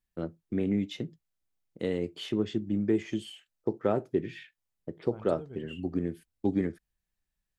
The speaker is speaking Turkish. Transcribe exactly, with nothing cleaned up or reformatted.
menü için e, kişi başı bin beş yüz çok rahat verir. Ya çok Bence de rahat verir verir. bugünün bugünün